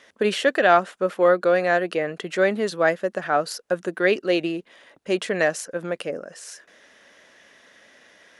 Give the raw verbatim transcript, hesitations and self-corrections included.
But he shook it off before going out again to join his wife at the house of the great lady patroness of Michaelis.